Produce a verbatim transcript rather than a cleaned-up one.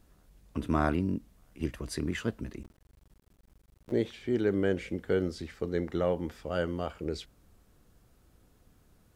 Und Malin hielt wohl ziemlich Schritt mit ihm. Nicht viele Menschen können sich von dem Glauben frei machen. Es